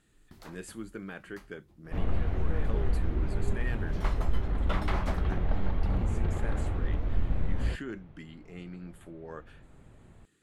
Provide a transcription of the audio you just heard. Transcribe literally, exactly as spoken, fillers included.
And this was the metric that many people were held to as a standard. If you want an E T success rate, you should be aiming for